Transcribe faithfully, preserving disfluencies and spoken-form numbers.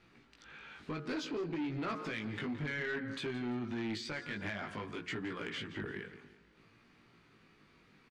But this will be nothing compared to the second half of the tribulation period.